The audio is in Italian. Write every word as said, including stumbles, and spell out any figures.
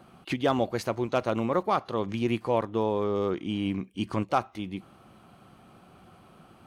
chiudiamo questa puntata numero quattro. Vi ricordo uh, i, i contatti di